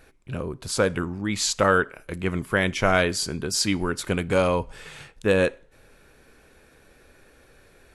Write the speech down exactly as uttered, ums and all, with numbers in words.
you know, decide to restart a given franchise and to see where it's going to go, that